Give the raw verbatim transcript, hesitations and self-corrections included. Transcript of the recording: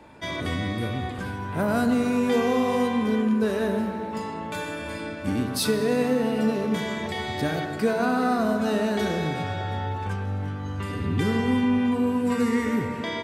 아니었는데 이제는 닦아내